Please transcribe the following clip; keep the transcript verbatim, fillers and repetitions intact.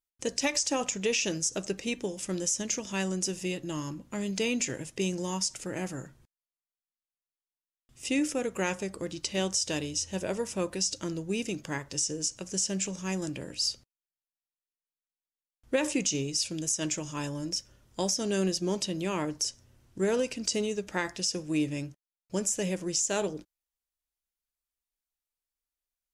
The textile traditions of the people from the Central Highlands of Vietnam are in danger of being lost forever. Few photographic or detailed studies have ever focused on the weaving practices of the Central Highlanders. Refugees from the Central Highlands, also known as Montagnards, rarely continue the practice of weaving once they have resettled